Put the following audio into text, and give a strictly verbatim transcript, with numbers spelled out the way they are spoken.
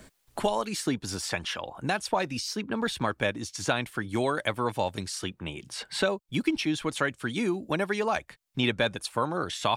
Quality sleep is essential, and that's why the Sleep Number Smart Bed is designed for your ever-evolving sleep needs. So you can choose what's right for you whenever you like. Need a bed that's firmer or softer